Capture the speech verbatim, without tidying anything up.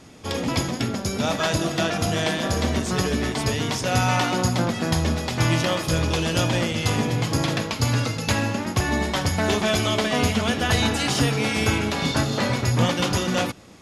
Travail toute la journée, c'est le bis pays ça. Les gens font donner dans le pays. Gouvernement pays, loin d'Haïti chéri.